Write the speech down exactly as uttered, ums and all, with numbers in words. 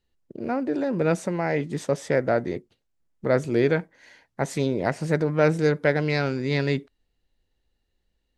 Não de lembrança, mas de sociedade brasileira. Assim, a sociedade brasileira pega minha linha